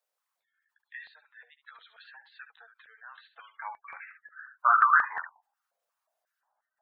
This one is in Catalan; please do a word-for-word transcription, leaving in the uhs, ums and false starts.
És endèmic dels vessants septentrionals del Caucas a Armènia.